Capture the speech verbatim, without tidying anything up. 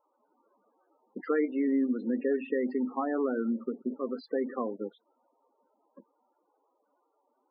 The trade union was negotiating higher loans with the other stakeholders.